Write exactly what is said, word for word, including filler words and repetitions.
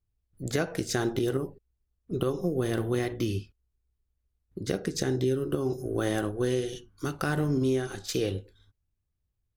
Jaki candito dong owero wer adi. Jaki candito dong owero wer makato mia acel.